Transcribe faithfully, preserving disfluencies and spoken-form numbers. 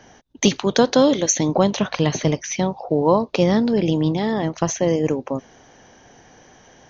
Disputó todos los encuentros que la selección jugó, quedando eliminada en fase de grupos.